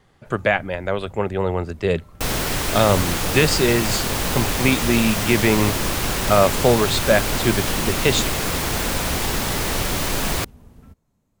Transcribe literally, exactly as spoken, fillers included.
for Batman. That was like one of the only ones that did. Um, this is completely giving uh, full respect to the, the history.